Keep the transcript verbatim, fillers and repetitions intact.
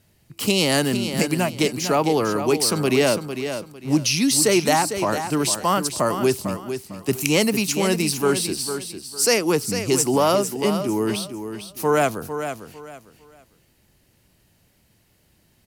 can and can maybe not get in trouble or, or wake somebody, or wake somebody up, up. Would you would say, you that, say part, that part, the response, the response part with me, with me, that at the end of each one of these verses, verses, say it with me, his love endures forever. forever.